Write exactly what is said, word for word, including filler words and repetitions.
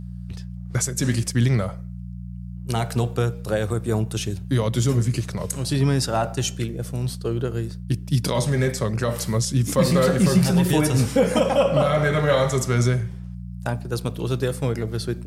Da seid ihr wirklich Zwillinger? Nein, knappe dreieinhalb Jahre Unterschied. Ja, das ist aber wirklich knapp. Was ist immer das Ratespiel, wer von uns der Ältere ist? Ich, ich traue es mir nicht sagen, glaubt mir. Ich fange da... Ich fang, Nein, nicht einmal ansatzweise. Danke, dass wir da sein dürfen, aber ich glaube, wir sollten